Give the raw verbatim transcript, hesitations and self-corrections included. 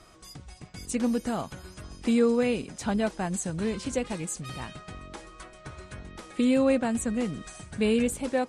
지금부터 브이오에이 저녁 방송을 시작하겠습니다. 브이오에이 방송은 매일 새벽